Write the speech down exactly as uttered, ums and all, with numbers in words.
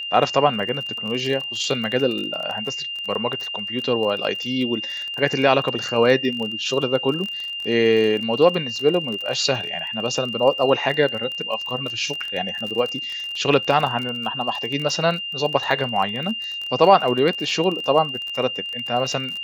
عارف طبعا مجال التكنولوجيا، خصوصا مجال هندسه برمجه الكمبيوتر والاي تي والحاجات اللي ليها علاقه بالخوادم والشغل ده كله. إيه، الموضوع بالنسبه له ما بيبقاش سهل. يعني احنا مثلا بنقعد اول حاجه بنرتب افكارنا في الشغل. يعني احنا دلوقتي الشغل بتاعنا هن... احنا محتاجين مثلا نظبط حاجه معينه، فطبعا اولويات الشغل طبعا بتترتب. انت مثلا